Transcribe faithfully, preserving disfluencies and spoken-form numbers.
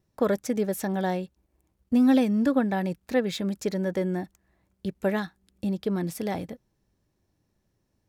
കുറച്ച് ദിവസങ്ങളായി നിങ്ങൾ എന്തുകൊണ്ടാണ് ഇത്ര വിഷമിച്ചിരുന്നതെന്ന് ഇപ്പഴാ എനിക്ക് മനസ്സിലായത്.